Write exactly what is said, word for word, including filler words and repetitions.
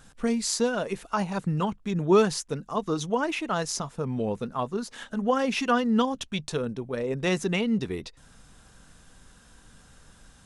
Pray, sir, if I have not been worse than others, why should I suffer more than others, and why should I not be turned away, and there's an end of it?